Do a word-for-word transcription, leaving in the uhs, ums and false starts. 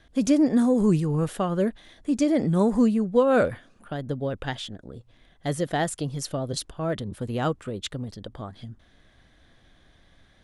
"They didn't know who you were, Father. They didn't know who you were," cried the boy passionately, as if asking his father's pardon for the outrage committed upon him.